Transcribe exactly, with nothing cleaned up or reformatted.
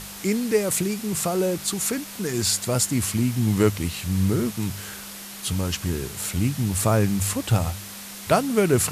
in der Fliegenfalle zu finden ist, was die Fliegen wirklich mögen, zum Beispiel Fliegenfallenfutter, dann würde